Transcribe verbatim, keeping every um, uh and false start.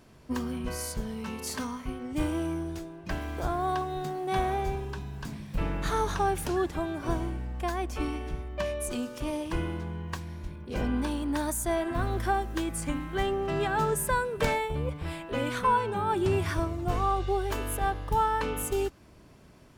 會誰在了共你拋開苦痛去解脫自己，讓你那些冷卻熱情另有生機。離開我以後，我會習慣自己。